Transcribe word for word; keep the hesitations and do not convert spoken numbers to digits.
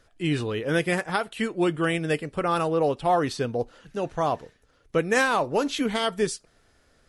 easily. And they can have cute wood grain, and they can put on a little Atari symbol, no problem. But now, once you have this